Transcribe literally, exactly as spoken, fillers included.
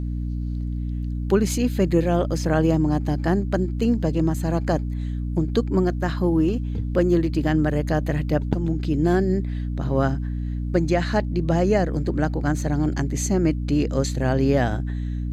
Polisi Federal Australia mengatakan penting bagi masyarakat untuk mengetahui penyelidikan mereka terhadap kemungkinan bahwa penjahat dibayar untuk melakukan serangan antisemit di Australia.